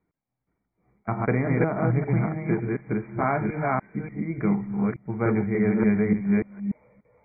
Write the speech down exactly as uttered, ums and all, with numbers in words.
Aprenda a reconhecer, expressar e sigam o velho rei.